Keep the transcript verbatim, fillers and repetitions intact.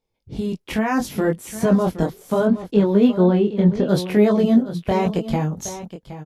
He transferred some of the funds illegally into Australian bank accounts.